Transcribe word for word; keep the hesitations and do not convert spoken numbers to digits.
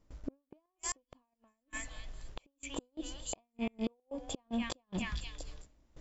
Rupiah, Suparman, Twisstii, and Low Thia Khiang.